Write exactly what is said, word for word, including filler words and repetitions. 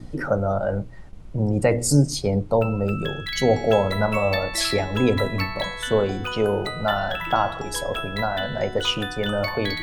可能你在之前都没有做过那么强烈的运动，所以就那大腿、小腿那那一个区间呢会